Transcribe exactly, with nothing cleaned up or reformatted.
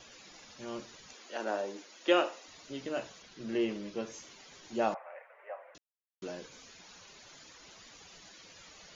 You know, yeah, like, you cannot you cannot blame because young, right? Young, like